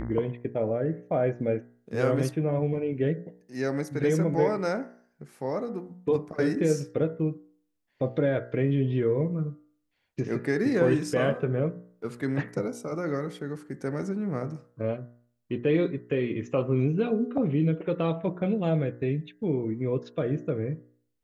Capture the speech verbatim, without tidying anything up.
grande que tá lá e faz, mas é geralmente uma... não arruma ninguém. E é uma experiência uma boa, bem... né? Fora do, do país. Certeza, pra tudo. Só pra aprende o idioma. Se eu queria isso. Perto mesmo. Eu fiquei muito interessado agora, chegou, eu fiquei até mais animado. É. E tem, e tem Estados Unidos é um que eu vi, né? Porque eu tava focando lá, mas tem, tipo, em outros países também.